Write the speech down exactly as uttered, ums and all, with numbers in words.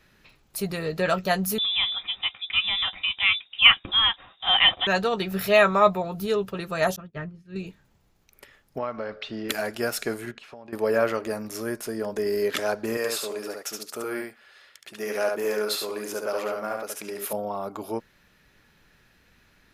de, de l'organiser. Canada, on est vraiment bon deal pour les voyages organisés. Ouais, ben, puis à Guess que vu qu'ils font des voyages organisés, tu sais, ils ont des rabais sur les activités, puis des rabais là, sur les hébergements parce qu'ils les font en groupe.